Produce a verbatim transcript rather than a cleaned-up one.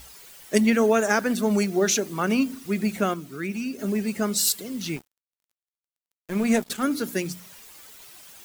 And you know what happens when we worship money? We become greedy and we become stingy. And we have tons of things.